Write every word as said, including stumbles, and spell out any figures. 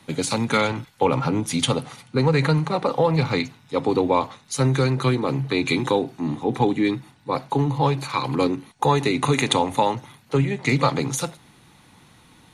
嘅新疆，布林肯指出啊，令我哋更加不安嘅係有報道話，新疆居民被警告唔好抱怨或公開談論該地區嘅狀況。對於幾百名失